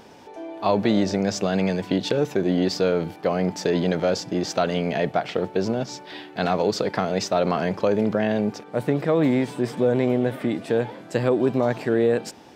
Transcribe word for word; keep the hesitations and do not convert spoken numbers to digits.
I'll be using this learning in the future through the use of going to university studying a Bachelor of Business, and I've also currently started my own clothing brand. I think I'll use this learning in the future to help with my career.